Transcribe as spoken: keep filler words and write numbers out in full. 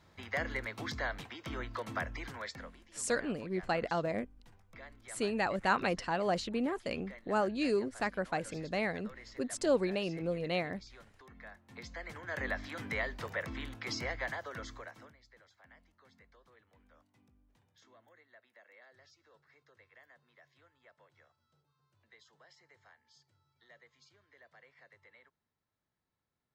Y darle me gusta a mi vídeo y compartir nuestro vídeo. Certainly, replied Albert. Seeing that without my title I should be nothing, while you, sacrificing the Baron, would still remain the millionaire. Están en una relación de alto perfil que se ha ganado los corazones de los fanáticos de todo el mundo. Su amor en la vida real ha sido objeto de gran admiración y apoyo de su base de fans. La decisión de la pareja de tener